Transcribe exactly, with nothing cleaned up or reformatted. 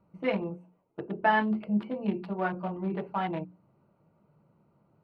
He sings, but the band continued to work on redefining